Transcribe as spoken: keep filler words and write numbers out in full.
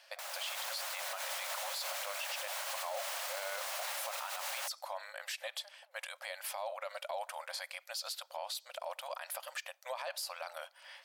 wenn Unterschiede sind, den man in den größeren deutschen Städten braucht, äh, um von A nach B zu kommen im Schnitt mit Ö P N V oder mit Auto. Und das Ergebnis ist, du brauchst mit Auto einfach im Schnitt nur halb so lange.